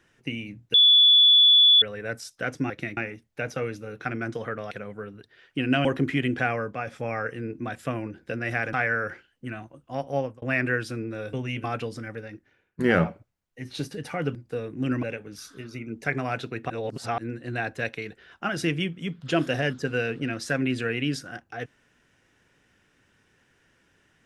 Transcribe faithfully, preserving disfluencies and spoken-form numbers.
the, the really that's that's my can't I, that's always the kind of mental hurdle I get over. You know, no more computing power by far in my phone than they had entire, you know, all, all of the landers and the Believe modules and everything. Yeah. Um, it's just it's hard to the lunar that it was is even technologically possible in, in that decade. Honestly, if you you jumped ahead to the you know seventies or eighties, I, I